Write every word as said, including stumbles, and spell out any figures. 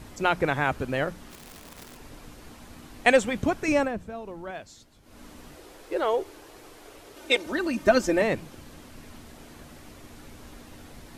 It's not going to happen there. And as we put the N F L to rest, you know, it really doesn't end.